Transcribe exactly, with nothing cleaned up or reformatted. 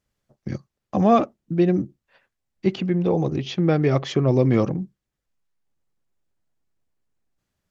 yapmıyor. Ama benim ekibimde olmadığı için ben bir aksiyon alamıyorum.